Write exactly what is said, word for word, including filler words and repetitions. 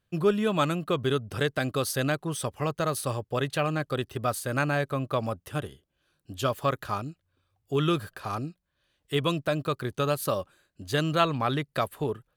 ମଙ୍ଗୋଲୀୟମାନଙ୍କ ବିରୁଦ୍ଧରେ ତାଙ୍କ ସେନାକୁ ସଫଳତାର ସହ ପରିଚାଳନା କରିଥିବା ସେନାନାୟକଙ୍କ ମଧ୍ୟରେ ଜଫର ଖାନ୍, ଉଲୁଘ୍ ଖାନ୍ ଏବଂ ତାଙ୍କ କ୍ରୀତଦାସ ଜେନେରାଲ ମାଲିକ୍ କାଫୁର୍